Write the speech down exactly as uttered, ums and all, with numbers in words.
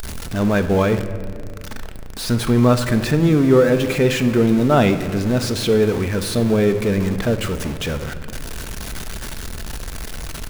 Now, my boy, since we must continue your education during the night, it is necessary that we have some way of getting in touch with each other.